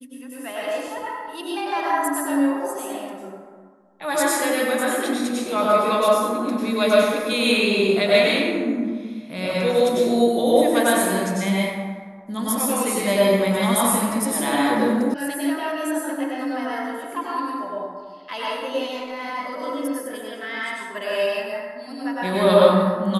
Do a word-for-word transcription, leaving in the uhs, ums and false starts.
de festa e melhorar a música no meu centro. Eu acho que seria bastante TikTok, eu gosto muito, viu? Acho que é bem. É, o povo ouve bastante, né? Não só vocês daí, mas nossa, é muito exagerado. Você tem que organizar essa telenovela, fica muito bom. Aí tem outro disco dramático, brega, muito bacana. Eu amo.